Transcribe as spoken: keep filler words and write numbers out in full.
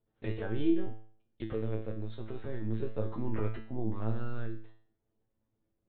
Ella vino y pues la verdad nosotros habíamos estado como un rato como mal,